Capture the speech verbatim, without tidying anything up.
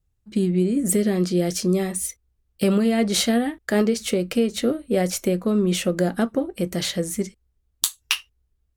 ibiri z'erangi ya kinyaasi. Emwe yagishara kandi ekicweka ekyo yakiteeka omu maisho ga apple etashazire.